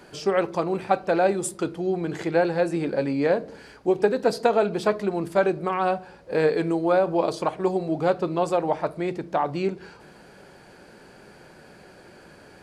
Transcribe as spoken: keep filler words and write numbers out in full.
مشروع القانون حتى لا يسقطوه من خلال هذه الآليات، وابتديت أشتغل بشكل منفرد مع النواب وأشرح لهم وجهات النظر وحتمية التعديل.